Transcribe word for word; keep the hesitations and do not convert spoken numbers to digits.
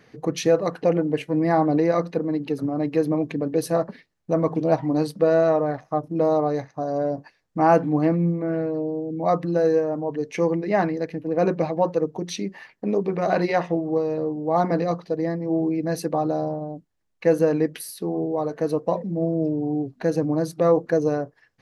الكوتشيات اكتر، لان بشوف ان هي عمليه اكتر من الجزمه. انا الجزمه ممكن بلبسها لما اكون رايح مناسبه، رايح حفله، رايح آه، ميعاد مهم، آه، مقابله مقابله شغل يعني. لكن في الغالب بفضل الكوتشي لانه بيبقى اريح و- وعملي اكتر يعني، ويناسب على كذا لبس وعلى كذا طقم وكذا مناسبه وكذا